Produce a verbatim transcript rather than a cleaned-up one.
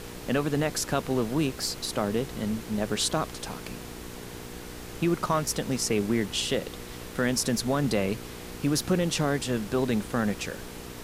and over the next couple of weeks started and never stopped talking. He would constantly say weird shit. For instance, one day, he was put in charge of building furniture.